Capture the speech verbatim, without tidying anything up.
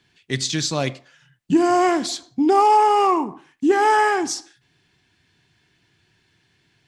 It's just like, yes, no, yes.